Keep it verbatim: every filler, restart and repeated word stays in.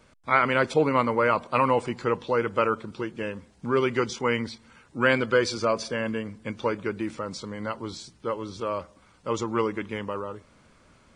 I mean, I told him on the way up, I don't know if he could have played a better complete game. Really good swings, ran the bases outstanding, and played good defense. I mean, that was that was uh, that was a really good game by Rowdy.